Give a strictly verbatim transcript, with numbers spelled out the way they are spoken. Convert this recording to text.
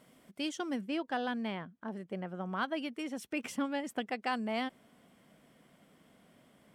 Τήσω με δύο καλά νέα αυτή την εβδομάδα, γιατί σας πήξαμε στα κακά νέα.